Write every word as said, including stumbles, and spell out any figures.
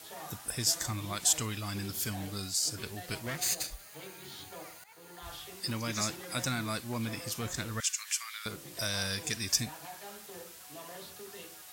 the, his kind of like storyline in the film was a little bit rushed. In a way, like, I don't know, like one minute he's working at a restaurant trying to uh, get the attention,